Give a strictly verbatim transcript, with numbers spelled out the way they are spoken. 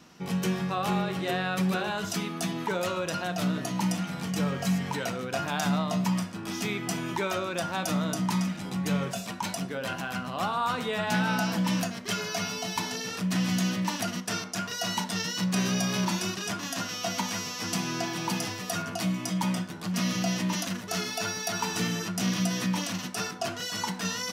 Oh yeah, well sheep can go to heaven, goats can go to hell. Sheep can go to heaven, goats can go to hell. Oh yeah.